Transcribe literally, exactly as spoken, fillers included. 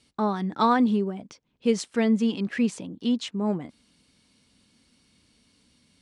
On, on he went, his frenzy increasing each moment.